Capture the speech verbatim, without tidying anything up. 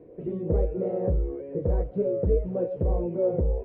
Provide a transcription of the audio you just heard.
Be right now, cause I can't get much longer.